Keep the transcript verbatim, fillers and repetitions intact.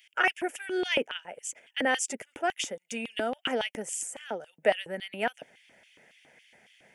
I prefer light eyes, and as to complexion, do you know, I like a sallow better than any other.